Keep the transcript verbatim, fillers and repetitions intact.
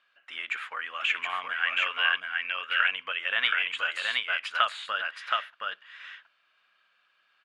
At the age of four, you lost your mom, and I know that. And I know that for anybody at any age, that's, at any age, that's tough. But that's tough. But